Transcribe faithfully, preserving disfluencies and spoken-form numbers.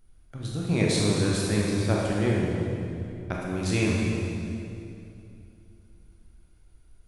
I was looking at some of those things this afternoon at the museum.